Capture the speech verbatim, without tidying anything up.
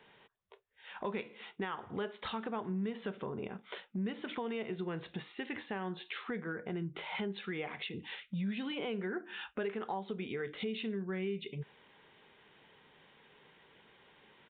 Okay, now let's talk about misophonia. Misophonia is when specific sounds trigger an intense reaction, usually anger, but it can also be irritation, rage, anxiety.